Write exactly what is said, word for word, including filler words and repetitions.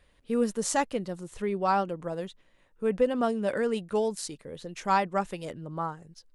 He was the second of the three Wilder brothers, who had been among the early gold-seekers and tried roughing it in the mines.